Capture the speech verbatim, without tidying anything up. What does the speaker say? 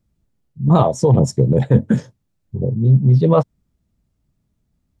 まあ、そうなんですけどね。み、ニジマス